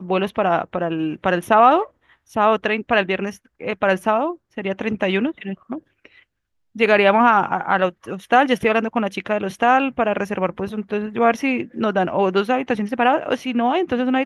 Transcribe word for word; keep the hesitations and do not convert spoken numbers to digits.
vuelos para, para el, para el sábado, sábado treinta para el viernes, eh, para el sábado sería treinta y uno, si no estoy mal. Llegaríamos a, a- al hot- hostal, ya estoy hablando con la chica del hostal para reservar, pues entonces yo a ver si nos dan o dos habitaciones separadas, o si no hay, entonces una